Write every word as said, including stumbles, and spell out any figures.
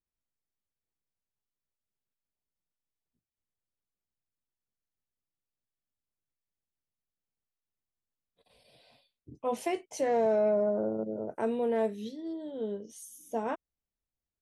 En fait, euh, à mon avis, ça